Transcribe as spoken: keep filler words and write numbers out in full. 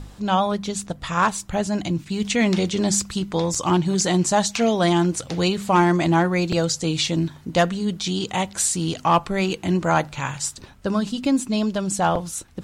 acknowledges the past, present, and future Indigenous peoples on whose ancestral lands Wave Farm and our radio station, W G X C, operate and broadcast. The Mohicans named themselves the